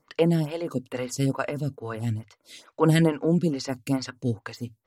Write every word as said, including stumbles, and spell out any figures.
enää helikopterissa, joka evakuoi hänet, kun hänen umpilisäkkeensä puhkesi.